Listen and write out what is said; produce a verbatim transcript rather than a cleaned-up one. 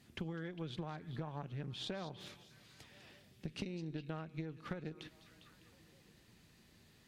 to where it was like God himself. The king did not give credit